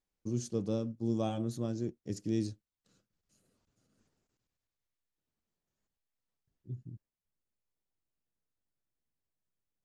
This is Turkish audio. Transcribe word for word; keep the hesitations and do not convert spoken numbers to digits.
Duruşla da bunu vermesi bence etkileyici.